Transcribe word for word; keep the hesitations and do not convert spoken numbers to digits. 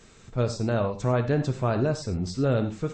personnel to identify lessons learned for